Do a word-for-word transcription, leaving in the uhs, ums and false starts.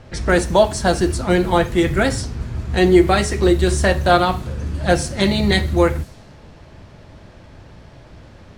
Express box has its own I P address, and you basically just set that up as any network